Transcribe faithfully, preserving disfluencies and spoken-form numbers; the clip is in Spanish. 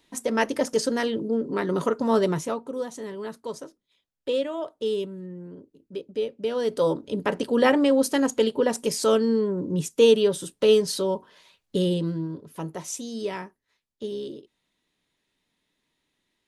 temáticas que son algún, a lo mejor como demasiado crudas en algunas cosas, pero eh, ve, ve, veo de todo. En particular me gustan las películas que son misterio, suspenso, eh, fantasía. Eh,